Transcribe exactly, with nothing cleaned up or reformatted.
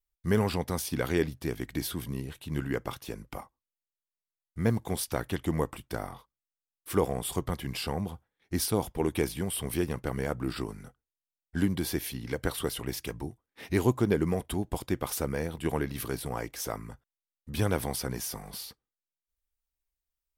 mélangeant ainsi la réalité avec des souvenirs qui ne lui appartiennent pas. Même constat quelques mois plus tard. Florence repeint une chambre et sort pour l'occasion son vieil imperméable jaune. L'une de ses filles l'aperçoit sur l'escabeau et reconnaît le manteau porté par sa mère durant les livraisons à Exham, bien avant sa naissance.